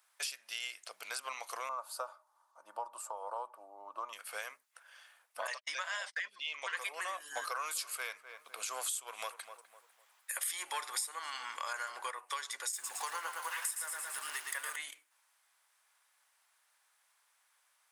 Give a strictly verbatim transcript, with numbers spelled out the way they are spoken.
ماشي الدقيق. طب بالنسبه للمكرونه نفسها دي برضو سعرات ودنيا فاهم. دي بقى فاهم دي مكرونه مكرونه شوفان كنت بشوفها في السوبر ماركت في برضو، بس انا م... انا مجربتهاش دي. بس المكرونه انا بكون حاسسها من ضمن الكالوري